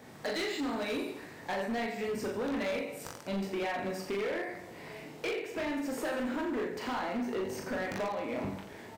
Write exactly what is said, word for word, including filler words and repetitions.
Additionally, as nitrogen sublimates into the atmosphere, it expands to seven hundred times its current volume,